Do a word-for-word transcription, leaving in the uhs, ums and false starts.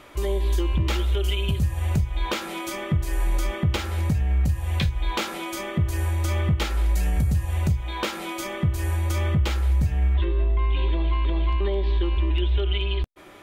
Sotto il tuo sorriso tutti noi, noi, messo tu il sorriso.